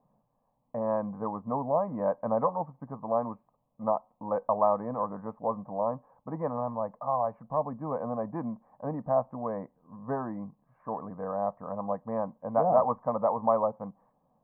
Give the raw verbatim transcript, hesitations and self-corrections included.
and there was no line yet, and I don't know if it's because the line was not let, allowed in or there just wasn't a line, but again, and I'm like, oh, I should probably do it, and then I didn't, and then he passed away very shortly thereafter, and I'm like, man, and that, yeah. that was kind of, that was my lesson.